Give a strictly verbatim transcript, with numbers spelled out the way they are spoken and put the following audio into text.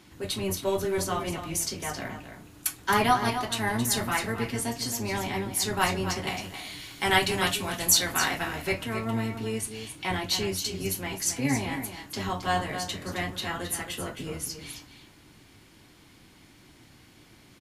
which means boldly resolving abuse together. I don't like the term survivor because that's just merely I'm surviving today. And I do much more than survive. I'm a victor over my abuse, and I choose to use my experience to help others to prevent childhood sexual abuse